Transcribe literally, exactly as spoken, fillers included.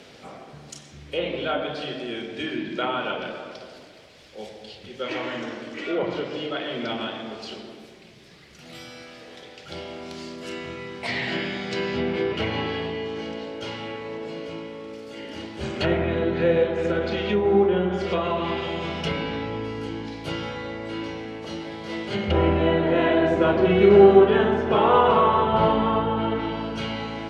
Änglar betyder ju budbärare. Och vi behöver återuppliva änglarna i vår tro. Ängel hälsar till jordens barn. Ängel hälsar till jordens barn.